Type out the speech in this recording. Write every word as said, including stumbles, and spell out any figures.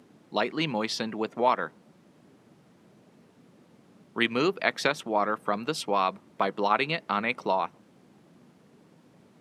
lightly moistened with water. Remove excess water from the swab by blotting it on a cloth.